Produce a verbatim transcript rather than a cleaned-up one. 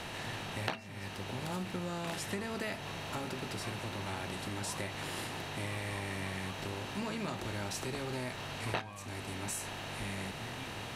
えー、とこのアンプはステレオでアウトプットすることができまして、えー、ともう今これはステレオでつないでいます。えー